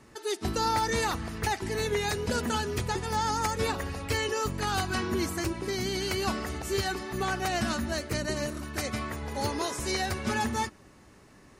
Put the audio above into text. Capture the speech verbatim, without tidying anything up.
Tu historia, escribiendo tanta gloria que no cabe en mi sentido. Cien maneras de quererte, como siempre te